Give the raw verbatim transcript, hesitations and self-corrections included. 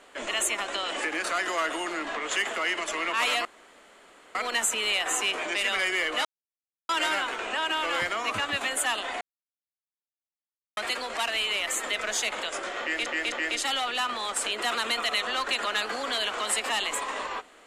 Gracias a todos. ¿Tenés algo, algún proyecto ahí más o menos? Hay para... algunas ideas, sí. Decime pero... la idea. No, no, no, no, no, no, no. Déjame pensarlo. Tengo un par de ideas, de proyectos. Bien, que, bien, que, bien. que ya lo hablamos internamente en el bloque con alguno de los concejales.